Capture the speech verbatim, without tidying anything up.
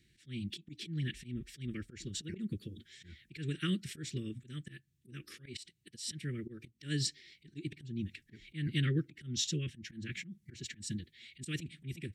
flame, keep rekindling that flame of, flame of our first love so that we don't go cold. Yeah. Because without the first love, without that, without Christ at the center of our work, it does, it, it becomes anemic. Yep. And and our work becomes so often transactional versus transcendent. And so I think when you think of